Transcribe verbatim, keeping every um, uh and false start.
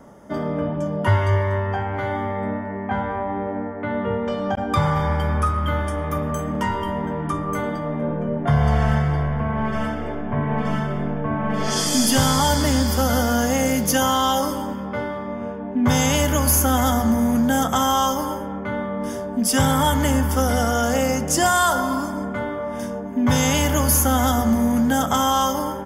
जाने भाए जाओ मेरो सामू न आओ, जाने भाए जाओ मेरो सामू न आओ।